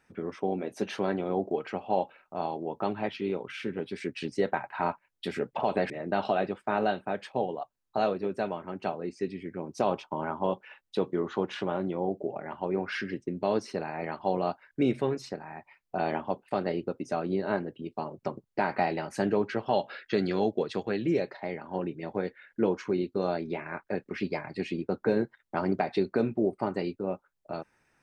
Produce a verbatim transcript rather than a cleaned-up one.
比如说我每次吃完牛油果之后，呃，我刚开始也有试着就是直接把它就是泡在水里面，但后来就发烂发臭了。后来我就在网上找了一些就是这种教程，然后就比如说吃完牛油果，然后用湿纸巾包起来，然后了密封起来，呃，然后放在一个比较阴暗的地方，等大概两三周之后，这牛油果就会裂开，然后里面会露出一个芽，呃，不是芽，就是一个根，然后你把这个根部放在一个呃